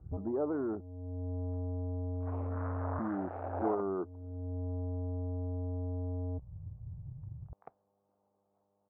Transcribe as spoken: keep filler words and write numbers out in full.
The other few were